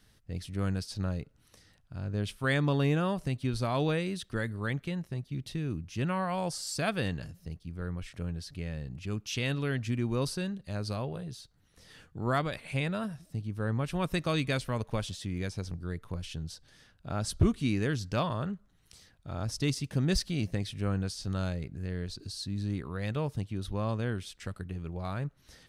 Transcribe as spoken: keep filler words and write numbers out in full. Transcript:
Thanks for joining us tonight. Uh, there's Fran Molino. Thank you as always. Greg Renkin. Thank you too. Jinar All seven. Thank you very much for joining us again. Joe Chandler and Judy Wilson, as always. Robert Hanna, thank you very much. I want to thank all you guys for all the questions too. You guys have some great questions. Uh, Spooky, there's Dawn. Uh, Stacy Comiskey, thanks for joining us tonight. There's Susie Randall, thank you as well. There's Trucker David Y.